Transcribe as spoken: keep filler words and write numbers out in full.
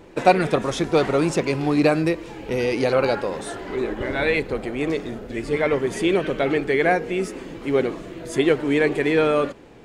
Estar en nuestro proyecto de provincia, que es muy grande eh, y alberga a todos. Voy a aclarar esto, que viene, le llega a los vecinos totalmente gratis, y bueno, si ellos hubieran querido